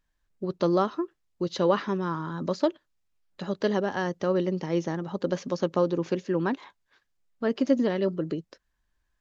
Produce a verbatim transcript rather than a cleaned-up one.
وتطلعها وتشوحها مع بصل. تحط لها بقى التوابل اللي انت عايزها، انا بحط بس بصل باودر وفلفل وملح، وبعد كده تنزل عليهم بالبيض.